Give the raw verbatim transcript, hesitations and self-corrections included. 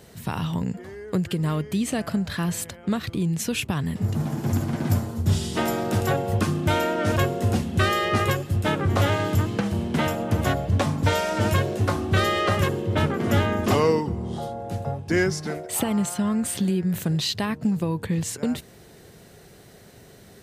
Erfahrung. Und genau dieser Kontrast macht ihn so spannend. Seine Songs leben von starken Vocals und